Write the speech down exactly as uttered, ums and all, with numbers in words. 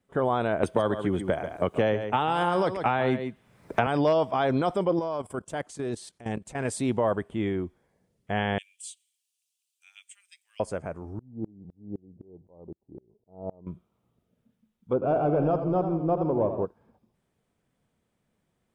Carolina as barbecue was bad, okay? I, look, I and I love, I have nothing but love for Texas and Tennessee barbecue, and I'm trying to think where else I've had really, really good barbecue. Um, but I, I've got nothing, nothing, nothing but love for it.